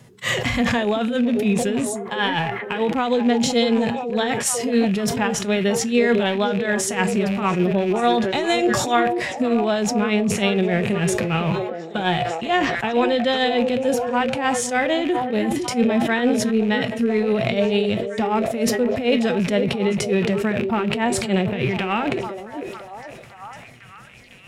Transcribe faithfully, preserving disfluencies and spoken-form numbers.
and I love them to pieces. Uh, I will probably mention Lex, who just passed away this year, but I loved her, sassiest pom in the whole world. And then Clark, who was my insane American Eskimo. But yeah, I wanted to get this podcast started with two of my friends. We met through a dog Facebook page that was dedicated to a different podcast, Can I Pet Your Dog?